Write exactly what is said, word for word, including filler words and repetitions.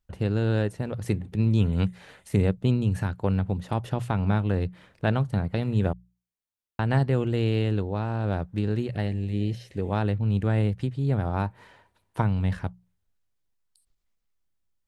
เทเลอร์เช่นแบบศิลปินหญิงศิลปินหญิงสากลนะผมชอบชอบฟังมากเลยและนอกจากนั้นก็ยังมีแบบลานาเดลเรยหรือว่าแบบบิลลี่ไอลิชหรือว่าอะไรพวกนี้ด้วยพี่ๆยังแบบว่าฟังไหมครับ